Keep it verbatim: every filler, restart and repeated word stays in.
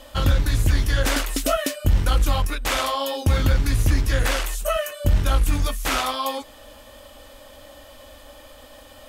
Let me see your hips. Now drop it low and let me see your hips. Down to the floor.